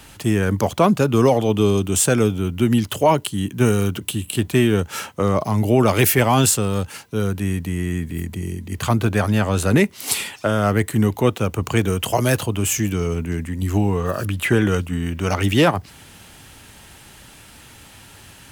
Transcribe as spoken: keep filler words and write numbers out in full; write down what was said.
était importante, hein, de l'ordre de, de celle de deux mille trois, qui, de, de, qui, qui était euh, en gros la référence euh, des, des, des, des trente dernières années, euh, avec une côte à peu près de trois mètres au-dessus de, de, du niveau habituel du, de la rivière.